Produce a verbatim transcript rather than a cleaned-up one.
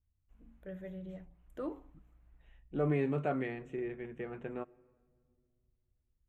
Preferiría. ¿Tú? Lo mismo también, sí, definitivamente no.